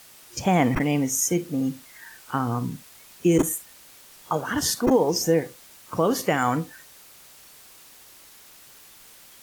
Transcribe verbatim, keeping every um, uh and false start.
ten, her name is Sydney, um, is a lot of schools, they're closed down.